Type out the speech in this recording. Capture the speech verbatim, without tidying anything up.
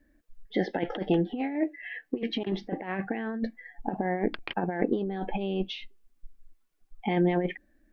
Just by clicking here, we've changed the background of our, of our email page. And now we've